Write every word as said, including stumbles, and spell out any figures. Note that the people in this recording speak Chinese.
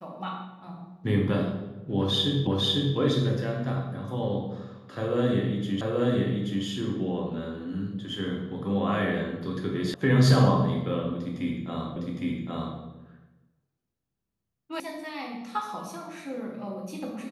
懂吗？嗯。明白，我是我是我也是在加拿大，然后台湾也一直台湾也一直是我们就是我跟我爱人都特别想非常向往的一个目的地啊，目的地啊。对，现在它好像是呃，我记得不是